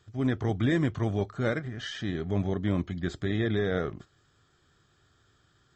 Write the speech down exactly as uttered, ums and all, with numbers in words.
pune probleme, provocări și vom vorbi un pic despre ele.